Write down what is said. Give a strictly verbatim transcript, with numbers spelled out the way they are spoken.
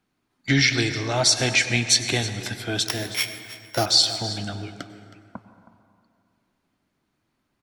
Usually the last edge meets again with the first edge, thus forming a loop.